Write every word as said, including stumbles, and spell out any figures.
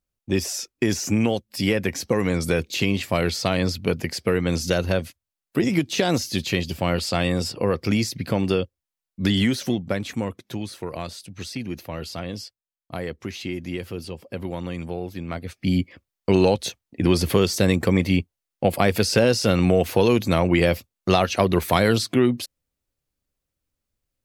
This is not yet experiments that change fire science, but experiments that have pretty good chance to change the fire science, or at least become the, the useful benchmark tools for us to proceed with fire science. I appreciate the efforts of everyone involved in MagFP a lot. It was the first standing committee of I F S S, and more followed. Now we have large outdoor fires groups.